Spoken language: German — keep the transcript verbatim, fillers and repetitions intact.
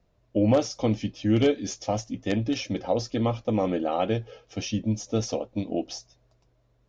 Omas Konfitüre ist fast identisch mit hausgemachter Marmelade verschiedenster Sorten Obst.